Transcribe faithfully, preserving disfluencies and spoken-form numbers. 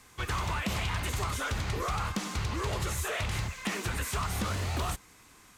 With all my hand destruction, rule to seek into destruction.